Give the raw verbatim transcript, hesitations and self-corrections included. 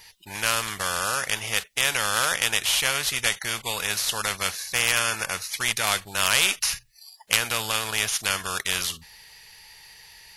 number and hit enter, and it shows you that Google is sort of a fan of Three Dog Night, and the loneliest number is